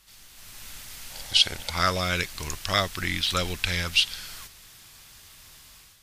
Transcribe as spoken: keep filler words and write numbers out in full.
I said highlight it, go to properties, level tabs.